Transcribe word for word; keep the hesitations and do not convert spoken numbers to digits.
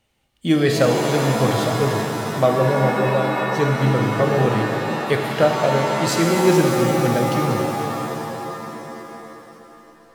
U S आव जोंनि गथ'साफोर माब्लाबा माब्लाबा जों बिमा बिफा महरै एखुथा आरो एसेबो गोजोन गैयै मोन्दांथि मोनो।